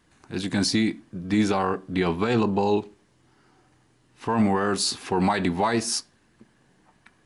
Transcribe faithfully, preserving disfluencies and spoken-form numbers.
As you can see, these are the available firmwares for my device.